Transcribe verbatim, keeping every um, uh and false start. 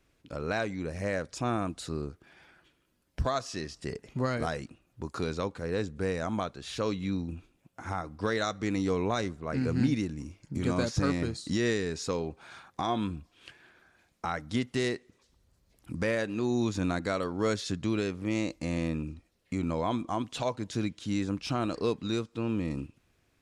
allow you to have time to process that. Right. Like, because, okay, that's bad. I'm about to show you how great I've been in your life, like, mm-hmm. immediately. You get know what I'm saying? Purpose. Yeah, so I'm, I get that bad news, and I got to rush to do the event, and, you know, I'm I'm talking to the kids. I'm trying to uplift them and